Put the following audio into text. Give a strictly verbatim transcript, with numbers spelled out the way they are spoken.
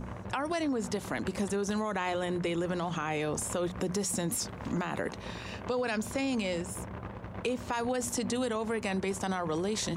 Our wedding was different because it was in Rhode Island. They live in Ohio, so the distance mattered. But what I'm saying is, if I was to do it over again based on our relationship,